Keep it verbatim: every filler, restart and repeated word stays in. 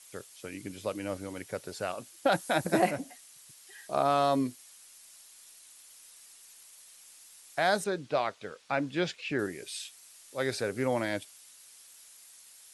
Sure. So you can just let me know if you want me to cut this out. Okay. Um, as a doctor, I'm just curious. Like I said, if you don't want to answer,